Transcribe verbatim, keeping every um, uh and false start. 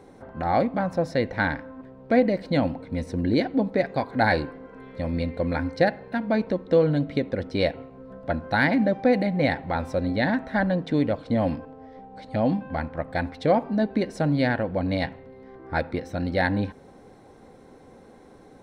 ដោយបានសរសេរថាពេលដែលខ្ញុំគ្មានសម្លៀកបំពាក់កក់ក្ដៅខ្ញុំមានកម្លាំងចិត្តដើម្បីទប់ទល់នឹងភាពត្រជាក់ប៉ុន្តែនៅពេលដែលអ្នកបានសន្យាថានឹងជួយដល់ខ្ញុំខ្ញុំបានប្រកាន់ភ្ជាប់នៅពាក្យសន្យារបស់អ្នកហើយពាក្យសន្យានេះ